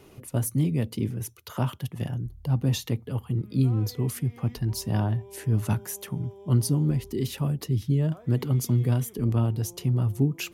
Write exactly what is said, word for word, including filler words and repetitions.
etwas Negatives betrachtet werden. Dabei steckt auch in ihnen so viel Potenzial für Wachstum. Und so möchte ich heute hier mit unserem Gast über das Thema Wut sprechen.